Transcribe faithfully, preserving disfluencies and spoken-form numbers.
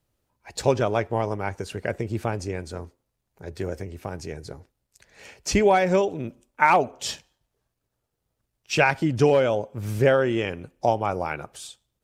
I told you I like Marlon Mack this week. I think he finds the end zone. I do. I think he finds the end zone. T Y. Hilton, out. Jackie Doyle, very in all my lineups.